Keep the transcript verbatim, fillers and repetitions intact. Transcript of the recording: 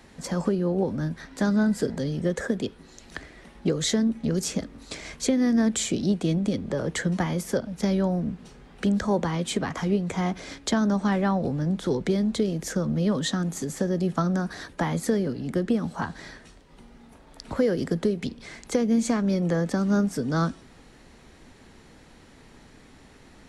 才会有我们张张子的一个特点，有深有浅。现在呢，取一点点的纯白色，再用冰透白去把它晕开，这样的话让我们左边这一侧没有上紫色的地方呢，白色有一个变化，会有一个对比。再跟下面的张张子呢